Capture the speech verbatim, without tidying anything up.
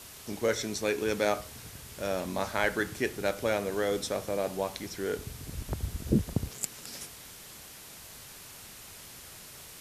some questions lately about uh, my hybrid kit that I play on the road, so I thought I'd walk you through it.